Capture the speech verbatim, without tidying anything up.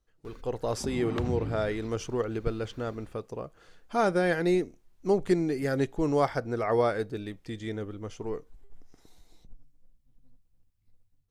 والقرطاسية والأمور هاي، المشروع اللي بلشناه من فترة هذا يعني ممكن يعني يكون واحد من العوائد اللي بتيجينا بالمشروع.